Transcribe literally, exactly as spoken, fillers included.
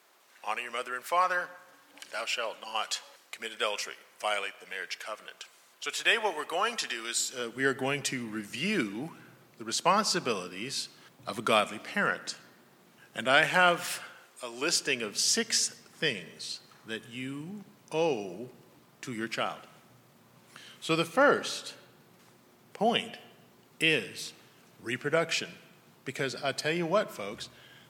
Honor your mother and father. Thou shalt not commit adultery, violate the marriage covenant. So today what we're going to do is uh, we are going to review the responsibilities of a godly parent. And I have a listing of six things that you owe to your child. So the first point is reproduction. Because I tell you what, folks,